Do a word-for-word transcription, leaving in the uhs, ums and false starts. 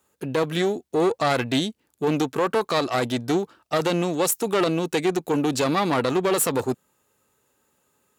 W O R D ಒಂದು protocol ಆಗಿದ್ದು, ಅದನ್ನು ವಸ್ತುಗಳನ್ನು ತೆಗೆದುಕೊಂಡು ಜಮಾ ಮಾಡಲು ಬಳಸಬಹುದು.